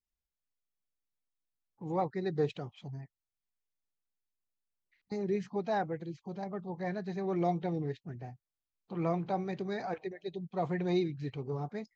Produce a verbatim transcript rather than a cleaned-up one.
वो आपके लिए बेस्ट ऑप्शन है। नहीं, रिस्क होता है, बट रिस्क होता है, बट वो क्या है ना, जैसे वो लॉन्ग टर्म इन्वेस्टमेंट है, तो लॉन्ग टर्म में तुम्हें अल्टीमेटली तुम प्रॉफिट में ही एग्जिट होगे वहां पे।